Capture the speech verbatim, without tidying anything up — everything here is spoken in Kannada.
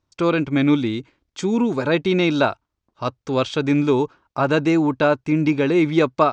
ರೆಸ್ಟೋರೆಂಟ್ ಮೆನುಲಿ ಚೂರೂ ವೆರೈಟಿನೇ ಇಲ್ಲ, ಹತ್ತ್ ವರ್ಷದಿಂದ್ಲೂ ಅದದೇ ಊಟ ತಿಂಡಿಗಳೇ ಇವ್ಯಪ್ಪ.